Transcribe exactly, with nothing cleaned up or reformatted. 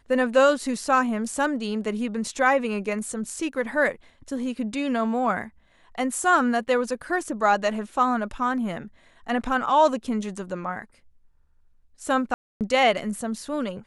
Then of those who saw him some deemed that he had been striving against some secret hurt till he could do no more, and some that there was a curse abroad that had fallen upon him, and upon all the kindreds of the mark. Some thought him dead, and some swooning,